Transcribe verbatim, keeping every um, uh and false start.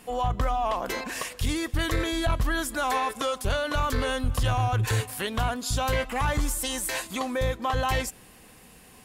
abroad, keeping me a prisoner of the tenement yard. Financial crisis, you make my life